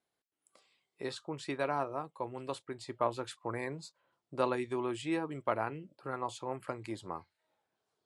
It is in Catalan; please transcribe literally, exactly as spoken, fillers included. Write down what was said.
És considerada com un dels principals exponents de la ideologia imperant durant el segon franquisme.